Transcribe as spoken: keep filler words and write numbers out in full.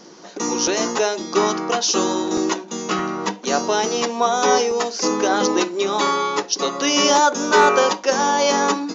Уже как год прошел, я понимаю с каждым днем, что ты одна такая.